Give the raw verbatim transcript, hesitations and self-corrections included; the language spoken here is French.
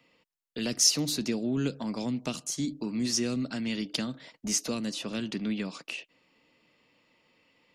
L'action se déroule en grande partie au Muséum américain d'histoire naturelle de New York.